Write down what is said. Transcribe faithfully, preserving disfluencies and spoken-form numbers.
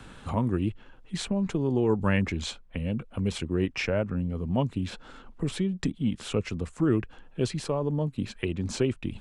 Hungry, he swung to the lower branches, and, amidst a great chattering of the monkeys, proceeded to eat such of the fruit as he saw the monkeys ate in safety.